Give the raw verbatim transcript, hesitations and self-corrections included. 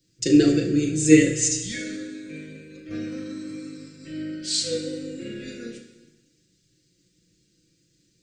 to know that we exist.